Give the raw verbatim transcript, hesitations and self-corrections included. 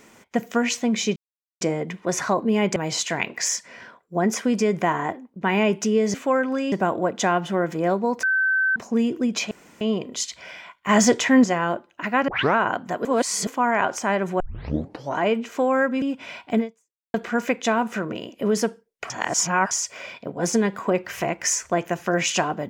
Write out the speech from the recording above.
The first thing she did was help me identify my strengths. Once we did that, my ideas for Lee about what jobs were available to completely changed. As it turns out, I got a job that was so far outside of what I applied for, maybe, and it's the perfect job for me. It was a process. It wasn't a quick fix like the first job had